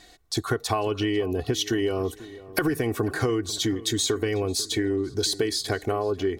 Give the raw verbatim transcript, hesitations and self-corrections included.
to cryptology and the history of everything from codes to, to surveillance to the space technology.